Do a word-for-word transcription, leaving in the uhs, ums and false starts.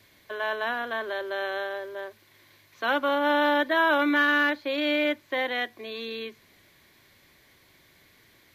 La la la la la la. Szabad a másét szeretni.